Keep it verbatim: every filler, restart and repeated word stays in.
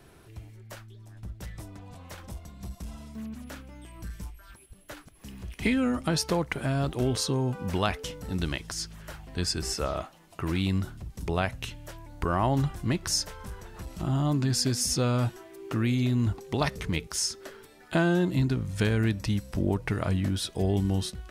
Here I start to add also black in the mix. This is a green, black, brown mix. And this is a green, black mix. And in the very deep water I use almost